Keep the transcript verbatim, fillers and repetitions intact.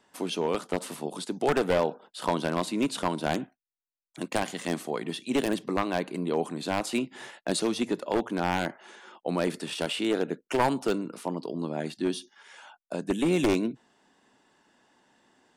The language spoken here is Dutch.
voor zorgt dat vervolgens de borden wel schoon zijn. En als die niet schoon zijn, dan krijg je geen fooi. Dus iedereen is belangrijk in die organisatie. En zo zie ik het ook naar, om even te chargeren, de klanten van het onderwijs. Dus uh, de leerling